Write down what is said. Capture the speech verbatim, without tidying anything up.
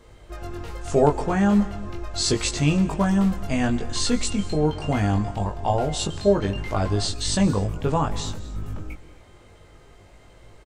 four quam, sixteen quam, and sixty-four quam are all supported by this single device.